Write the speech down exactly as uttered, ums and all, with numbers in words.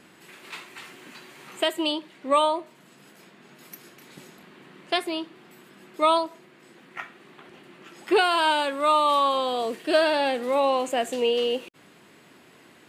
Sesame, roll. Sesame, roll. Good roll. Good roll, Sesame.